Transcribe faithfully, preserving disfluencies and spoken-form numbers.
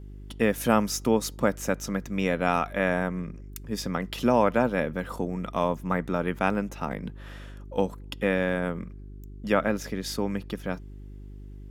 eh, framstås på ett sätt som ett mera eh, hur säger man, klarare version av My Bloody Valentine. Och eh, jag älskar det så mycket för att